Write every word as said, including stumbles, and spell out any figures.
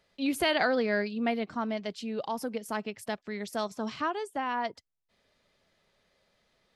You said earlier, you made a comment that you also get psychic stuff for yourself. So how does that